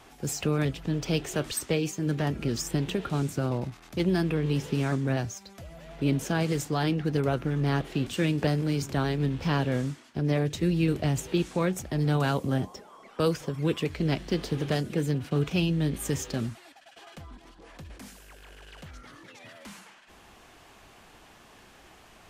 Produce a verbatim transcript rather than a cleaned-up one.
The storage bin takes up space in the Bentayga center console, hidden underneath the armrest. The inside is lined with a rubber mat featuring Bentley's diamond pattern, and there are two U S B ports and no outlet, both of which are connected to the Bentayga's infotainment system.